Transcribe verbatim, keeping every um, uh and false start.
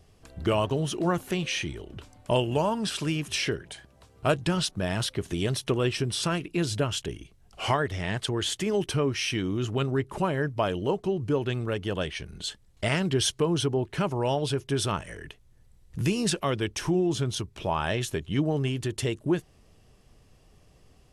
goggles or a face shield, a long-sleeved shirt, a dust mask if the installation site is dusty, hard hats or steel-toe shoes when required by local building regulations, and disposable coveralls if desired. These are the tools and supplies that you will need to take with